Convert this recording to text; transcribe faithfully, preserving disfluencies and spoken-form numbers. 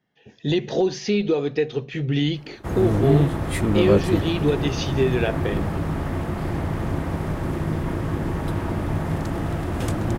Les procès doivent être publics, oraux, et un jury doit décider de la peine.